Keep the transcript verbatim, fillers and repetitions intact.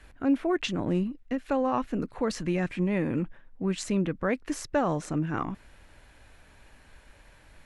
Unfortunately, it fell off in the course of the afternoon, which seemed to break the spell somehow.